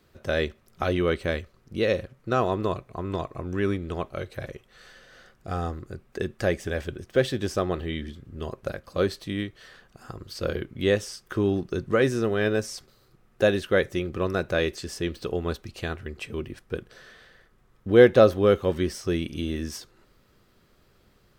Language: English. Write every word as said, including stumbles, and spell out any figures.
day. Are you okay? Yeah. No, I'm not. I'm not. I'm really not okay. Um, it, it takes an effort, especially to someone who's not that close to you. Um, so yes, cool. It raises awareness. That is a great thing. But on that day, it just seems to almost be counterintuitive. But where it does work, obviously, is